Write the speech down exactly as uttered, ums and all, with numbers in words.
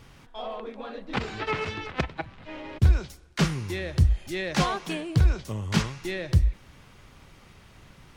All we wanna do is yeah, yeah, funky, uh-huh, yeah.